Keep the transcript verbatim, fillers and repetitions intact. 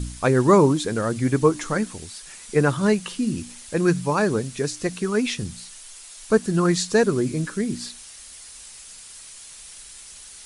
I arose and argued about trifles, in a high key and with violent gesticulations, but the noise steadily increased.